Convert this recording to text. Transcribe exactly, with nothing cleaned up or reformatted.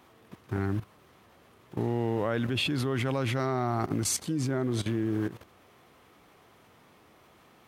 Né? O, a L B X hoje, ela já, nesses quinze anos de,